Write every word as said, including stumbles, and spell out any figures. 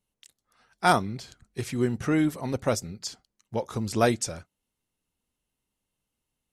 And, if you improve on the present, what comes later